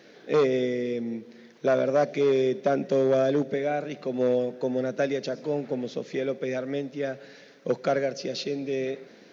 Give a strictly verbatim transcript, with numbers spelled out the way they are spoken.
Eh, la verdad que tanto Guadalupe Garris como, como Natalia Chacón, como Sofía López de Armentia, Oscar García Allende,